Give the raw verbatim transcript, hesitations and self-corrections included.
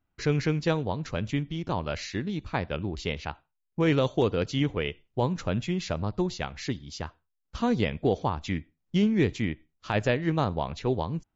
生生将王传君逼到了实力派的路线上。为了获得机会，王传君什么都想试一下。他演过话剧、音乐剧，还在日漫网球王子